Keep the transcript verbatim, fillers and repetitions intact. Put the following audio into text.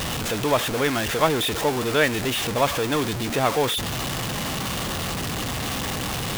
tuvastada võimalikke kahjusid, koguda tõendeid, esitada vastavaid nõudeid ning teha koos